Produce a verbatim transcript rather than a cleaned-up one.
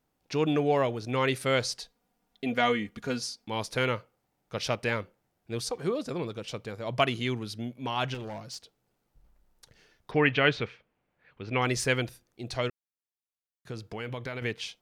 Jordan Nwora was ninety-first in value because Miles Turner got shut down. And there was some, who was the other one that got shut down? Oh, Buddy Hield was marginalised. Corey Joseph was ninety-seventh in total because Bojan Bogdanovic